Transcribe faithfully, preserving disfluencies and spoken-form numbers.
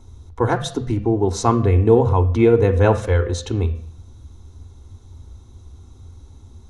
Perhaps the people will someday know how dear their welfare is to me.